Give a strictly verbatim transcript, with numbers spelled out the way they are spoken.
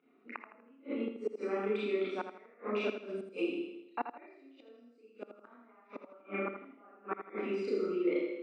Needs to surrender to your desire or chosen state. Others whose chosen state felt unnatural and your mind and body might refuse to believe it.